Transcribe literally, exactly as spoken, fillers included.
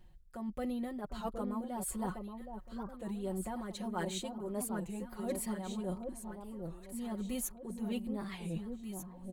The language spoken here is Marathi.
कंपनीनं नफा कमावला असला तरी यंदा माझ्या वार्षिक बोनसमध्ये घट झाल्यामुळं मी अगदीच उद्विग्न आहे.